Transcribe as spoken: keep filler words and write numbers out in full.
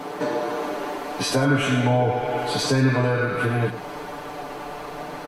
establishing more sustainable urban communities.